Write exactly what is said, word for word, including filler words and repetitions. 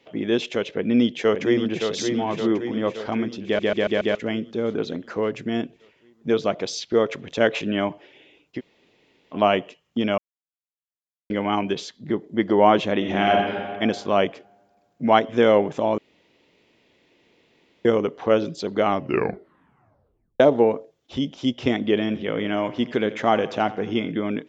be this church, but any church, or even just a small group, when you're coming together, get, get, get strength there, there's encouragement, there's like a spiritual protection, you know, like, you know, around this big garage that he had, and it's like right there with all you know, the presence of God there. The devil, he he can't get in here, you know. He could have tried to attack, but he ain't doing